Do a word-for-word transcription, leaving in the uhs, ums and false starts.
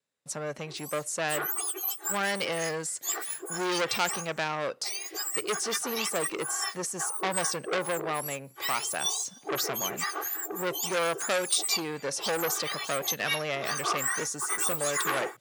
some of the things you both said. One is we were talking about, it just seems like it's this is almost an overwhelming process for someone. With your approach to this holistic approach, and Emily, I understand this is similar to what